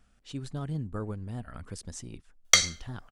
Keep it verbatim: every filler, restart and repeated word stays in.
She was not in Berwin Manor on Christmas Eve, but in town.